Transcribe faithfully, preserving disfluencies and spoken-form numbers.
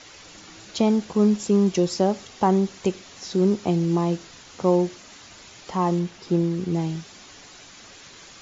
Chen Kun Sing Joseph, Tan Teck Soon and Michael Tan Kim Nei.